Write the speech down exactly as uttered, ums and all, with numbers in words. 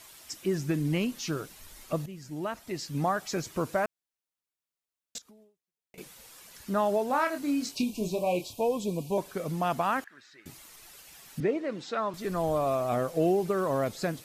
is the nature of these leftist Marxist professors. Now, a lot of these teachers that I expose in the book of Mobocracy, they themselves, you know, uh, are older or have since